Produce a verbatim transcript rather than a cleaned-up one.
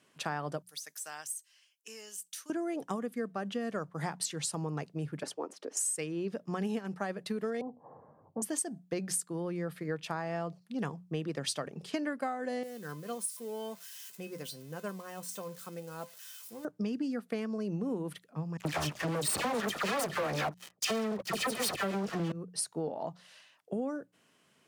child up for success. Is tutoring out of your budget, or perhaps you're someone like me who just wants to save money on private tutoring? Is this a big school year for your child? You know, maybe they're starting kindergarten or middle school. Maybe there's another milestone coming up. Or maybe your family moved, oh my God, and my son was growing up, and because they're starting a new school. Or